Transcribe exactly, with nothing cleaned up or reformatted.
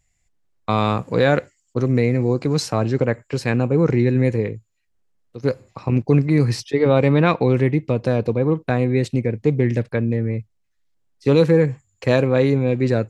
हाँ वो यार, वो तो मेन वो कि वो सारे जो करेक्टर्स हैं ना भाई वो रियल में थे। तो फिर हमको उनकी हिस्ट्री के बारे में ना ऑलरेडी पता है, तो भाई वो टाइम वेस्ट नहीं करते बिल्डअप करने में। चलो फिर, खैर भाई मैं भी जाता